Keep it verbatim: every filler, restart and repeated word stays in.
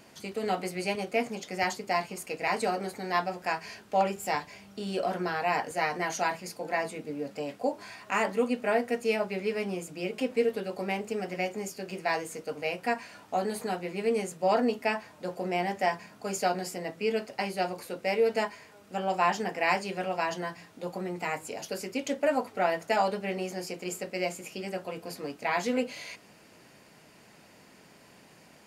Institutno obezbeđenje tehničke zaštite arhivske građe, odnosno nabavka polica i ormara za našu arhivsku građu i biblioteku, a drugi projekat je objavljivanje zbirke Pirot o dokumentima devetnaestog i dvadesetog veka, odnosno objavljivanje zbornika dokumenata koji se odnose na Pirot, a iz ovog su perioda vrlo važna građa i vrlo važna dokumentacija. Što se tiče prvog projekta, odobreni iznos je trista pedeset hiljada koliko smo i tražili.